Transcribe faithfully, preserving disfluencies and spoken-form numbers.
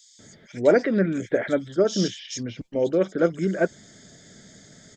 ولكن الت إحنا دلوقتي مش مش موضوع اختلاف جيل قد